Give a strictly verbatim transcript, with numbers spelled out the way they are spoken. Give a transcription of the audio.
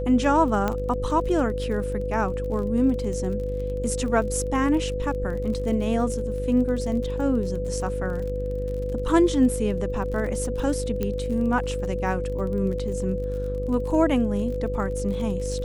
In Java, a popular cure for gout or rheumatism is to rub Spanish pepper into the nails of the fingers and toes of the sufferer. The pungency of the pepper is supposed to be too much for the gout or rheumatism, who accordingly departs in haste.